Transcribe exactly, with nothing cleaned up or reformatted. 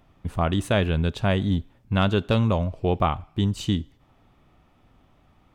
法利赛人的差役拿着灯笼、火把、兵器，